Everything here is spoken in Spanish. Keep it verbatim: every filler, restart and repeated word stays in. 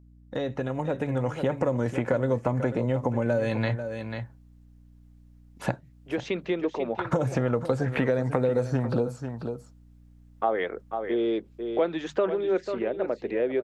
Eh, tenemos la tecnología para modificar algo tan pequeño como el A D N. O sea, Yo sí entiendo cómo. si me lo puedes explicar en palabras simples. A ver, a ver, eh, cuando yo estaba en la universidad, en la materia de